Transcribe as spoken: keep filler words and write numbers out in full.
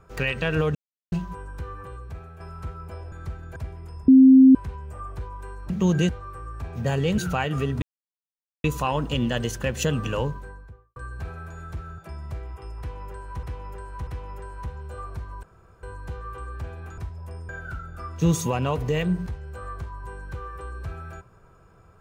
Crater load to this. The links file will be found in the description below. Choose one of them.